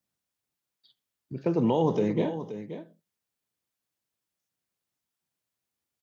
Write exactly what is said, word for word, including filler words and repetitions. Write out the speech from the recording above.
मेरे ख्याल तो नौ होते हैं क्या होते हैं क्या